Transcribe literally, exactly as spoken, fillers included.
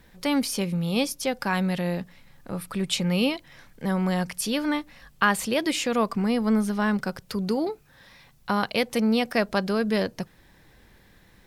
Работаем все вместе, камеры включены, мы активны. А следующий урок, мы его называем как to do. Это некое подобие